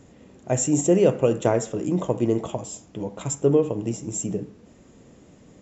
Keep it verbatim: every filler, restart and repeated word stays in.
I sincerely apologise for the inconvenience caused to our customer from this incident